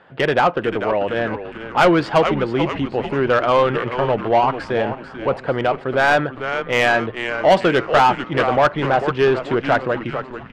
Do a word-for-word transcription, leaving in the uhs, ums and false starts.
get it out there to the world. And I was helping to lead people through their own internal blocks and what's coming up for them, and also to craft, you know, the marketing messages to attract the right people.